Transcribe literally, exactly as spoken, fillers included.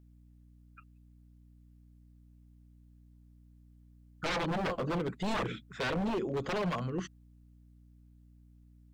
طبعا هم اغنى بكتير، فاهمني؟ وطبعا ما عملوش